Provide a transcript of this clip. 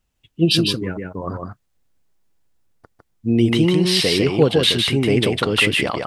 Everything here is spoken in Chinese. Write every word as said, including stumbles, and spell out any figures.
听什么比较多啊？你听谁或者是听哪种歌曲比较